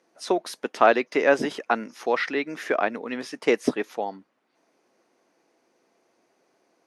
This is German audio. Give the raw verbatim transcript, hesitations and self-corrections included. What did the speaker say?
Herzogs beteiligte er sich an Vorschlägen für eine Universitätsreform.